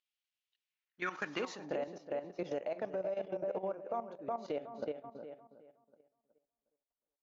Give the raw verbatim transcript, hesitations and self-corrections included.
Jonker dizze trend is der ek in beweging de oare kant út sichtber.